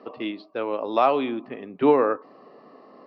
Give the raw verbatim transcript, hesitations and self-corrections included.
that will allow you to endure